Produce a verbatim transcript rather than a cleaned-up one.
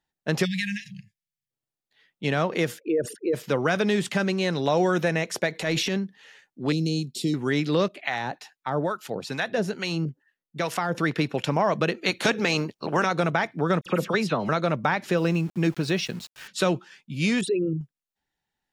until we get another one. You know, if if if the revenue's coming in lower than expectation, we need to relook at our workforce. And that doesn't mean go fire three people tomorrow, but it, it could mean we're not going to back, we're going to put a freeze on. We're not going to backfill any new positions. So using